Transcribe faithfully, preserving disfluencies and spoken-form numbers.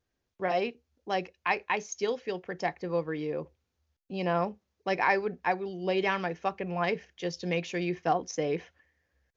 right? Like, I, I still feel protective over you, you know? Like, I would, I would lay down my fucking life just to make sure you felt safe.